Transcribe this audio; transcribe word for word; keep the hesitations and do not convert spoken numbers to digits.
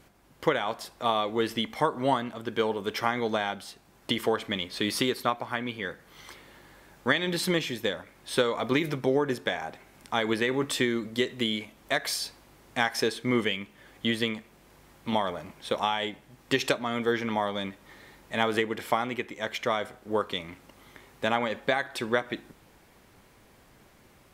put out uh, was the part one of the build of the Triangle Labs D-Force Mini. So you see it's not behind me here. Ran into some issues there. So I believe the board is bad. I was able to get the X-axis moving using Marlin. So I dished up my own version of Marlin, and I was able to finally get the X drive working. Then I went back to rep